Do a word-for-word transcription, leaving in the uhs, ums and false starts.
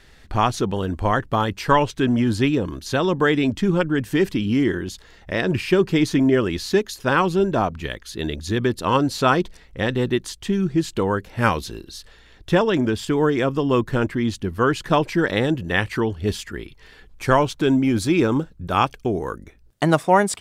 Possible in part by Charleston Museum, celebrating two hundred fifty years and showcasing nearly six thousand objects in exhibits on site and at its two historic houses, telling the story of the Lowcountry's diverse culture and natural history. charleston museum dot org. And the Florence